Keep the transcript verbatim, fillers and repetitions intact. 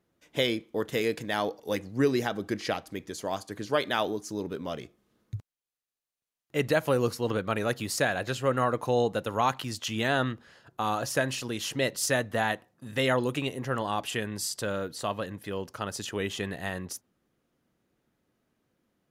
hey, Ortega can now like really have a good shot to make this roster, because right now it looks a little bit muddy. It definitely looks a little bit muddy. Like you said, I just wrote an article that the Rockies G M, uh, essentially Schmidt, said that they are looking at internal options to solve an infield kind of situation, and